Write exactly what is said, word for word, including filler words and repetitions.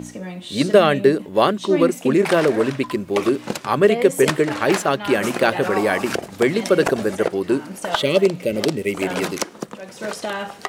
இந்த ஆண்டு வான்கூவர் குளிர்கால ஒலிம்பிக்கின் போது அமெரிக்க பெண்கள் ஐஸ் ஹாக்கி அணிக்காக விளையாடி வெள்ளிப்பதக்கம் வென்றபோது ஷாவின் கனவு நிறைவேறியது.